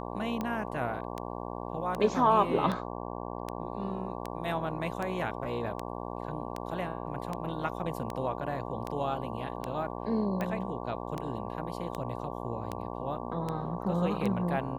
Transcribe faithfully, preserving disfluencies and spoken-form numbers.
ไม่น่าจะเพราะว่าไม่ชอบเหรอแมวมันไม่ค่อยอยากไปแบบเขาเรียกมันชอบมันรักความเป็นส่วนตัวก็ได้ห่วงตัวอะไรเงี้ยแล้วก็ไม่ค่อยถูกกับคนอื่นถ้าไม่ใช่คนในครอบครัวอย่างเงี้ยเพราะว่าก็เคยเห็นเหมือนกัน